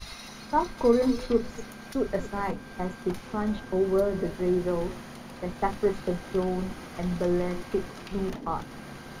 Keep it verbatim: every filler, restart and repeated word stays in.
Some Korean troops stood aside as they plunged over the Grey Road, their sacred stone and ballistic flew past.